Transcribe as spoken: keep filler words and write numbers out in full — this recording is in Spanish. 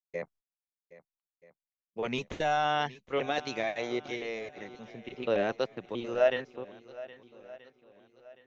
Bonita problemática, y que un científico de datos te puede ayudar en eso.